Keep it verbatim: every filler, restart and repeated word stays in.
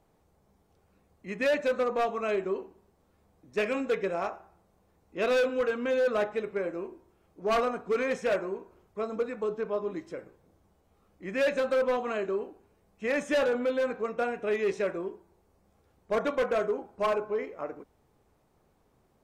ఇదే చంద్రబాబు నాయుడు జగన్ దగ్గర ఇరవై మూడు ఎమ్మెల్యేలు లాక్కెళ్ళిపోయాడు, వాళ్ళని కొనేశాడు, కొంతమంది మంత్రి పదవులు ఇచ్చాడు. ఇదే చంద్రబాబు నాయుడు కేసీఆర్ ఎమ్మెల్యేని కొనడానికి ట్రై చేశాడు, పట్టుబడ్డాడు, పారిపోయి ఆడుకు